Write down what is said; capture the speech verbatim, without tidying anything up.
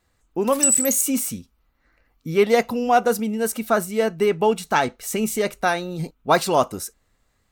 O nome do filme é Sissy. E ele é com uma das meninas que fazia The Bold Type, sem ser a que tá em White Lotus.